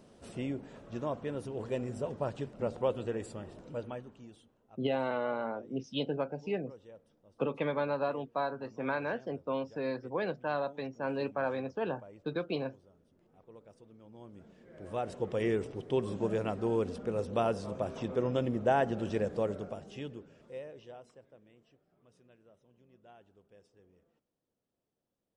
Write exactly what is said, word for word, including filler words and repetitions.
de não apenas organizar o partido para as próximas eleições, mas mais do que isso. Ya mis siguientes vacaciones. Creo que me van a dar un par de semanas, entonces, bueno, estaba pensando ir para Venezuela. ¿Tú qué opinas? A colocação do meu nome por vários companheiros, por todos os governadores, pelas bases do partido, pela unanimidade dos diretórios do partido, é já certamente uma sinalização de unidade do P S D B.